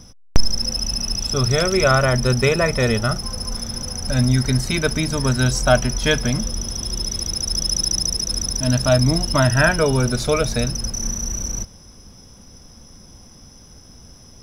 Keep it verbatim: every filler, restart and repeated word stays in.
So here we are at the daylight arena, and you can see the piezo buzzer started chirping. And if I move my hand over the solar cell,